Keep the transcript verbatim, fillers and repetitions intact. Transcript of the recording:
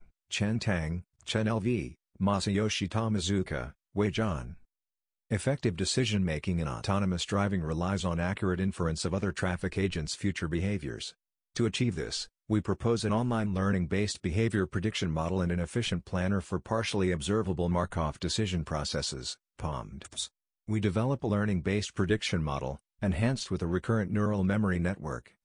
Chen Tang, Chen Lv, Masayoshi Tomizuka, Wei Zhan. Effective decision-making in autonomous driving relies on accurate inference of other traffic agents' future behaviors. To achieve this, we propose an online learning-based behavior prediction model and an efficient planner for partially observable Markov decision processes, P O M Ds. We develop a learning-based prediction model, enhanced with a recurrent neural memory network,